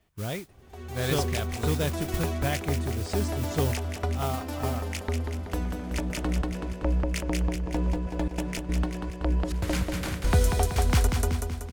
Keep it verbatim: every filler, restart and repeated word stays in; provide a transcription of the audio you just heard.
right? That so, is capitalism. So that you put back into the system. So, uh, uh,